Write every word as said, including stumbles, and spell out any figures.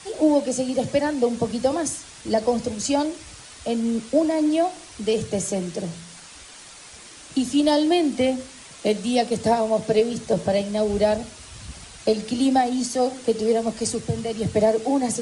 Hubo que seguir esperando un poquito más la construcción en un año de este centro. Y finalmente, el día que estábamos previstos para inaugurar, el clima hizo que tuviéramos que suspender y esperar una semana.